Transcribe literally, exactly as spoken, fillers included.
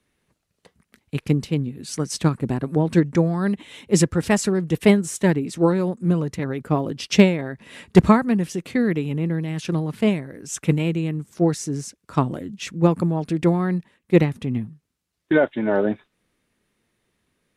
It continues. Let's talk about it. Walter Dorn is a professor of defense studies, Royal Military College chair, Department of Security and International Affairs, Canadian Forces College. Welcome, Walter Dorn. Good afternoon. Good afternoon, Arlene.